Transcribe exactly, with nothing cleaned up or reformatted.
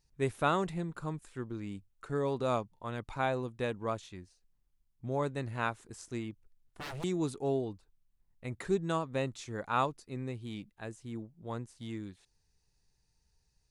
They found him comfortably curled up on a pile of dead rushes, more than half asleep, for he was old and could not venture out in the heat as he once used.